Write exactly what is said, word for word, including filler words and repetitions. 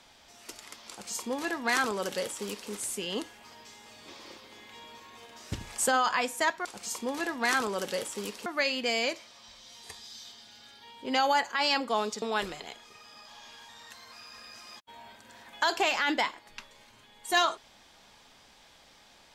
I'll just move it around a little bit so you can see. So I separate, I'll just move it around a little bit so you can separated. You know what? I am going to one minute. Okay, I'm back. So